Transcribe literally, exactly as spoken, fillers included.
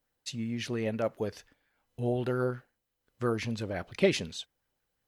So you usually end up with older versions of applications.